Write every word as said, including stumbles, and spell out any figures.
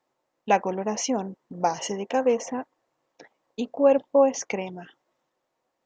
La coloración base de cabeza y cuerpo es crema.